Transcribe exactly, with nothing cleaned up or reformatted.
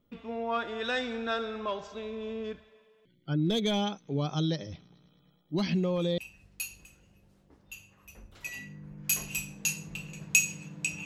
وإلينا المصير النجا والله وحنولي